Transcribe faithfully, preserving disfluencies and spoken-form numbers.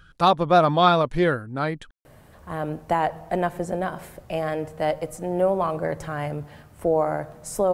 Stop about a mile up here, Knight. Um, that enough is enough, and that it's no longer time for slow